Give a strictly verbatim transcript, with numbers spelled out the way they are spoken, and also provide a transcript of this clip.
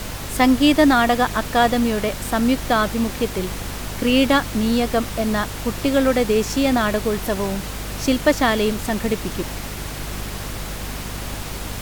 സംഗീത നാടക അക്കാദമിയുടെ സംയുക്താഭിമുഖ്യത്തിൽ ക്രീഡ നീയകം എന്ന കുട്ടികളുടെ ദേശീയ നാടകോത്സവവും ശില്പശാലയും സംഘടിപ്പിക്കും